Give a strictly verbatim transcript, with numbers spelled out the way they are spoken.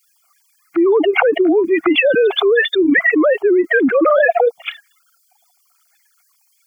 We wouldn't try to work with each other so as to maximize the return on our efforts.